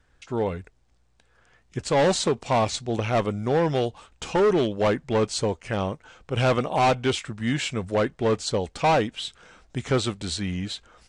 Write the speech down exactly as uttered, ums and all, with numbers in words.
destroyed. It's also possible to have a normal total white blood cell count but have an odd distribution of white blood cell types because of disease,